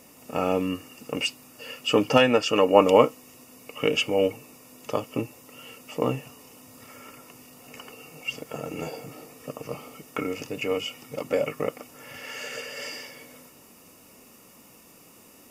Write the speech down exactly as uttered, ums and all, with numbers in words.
Um, I'm so I'm tying this on a one aught, quite a small tarpon fly. Stick that in the bit of a groove of the jaws, get a better grip.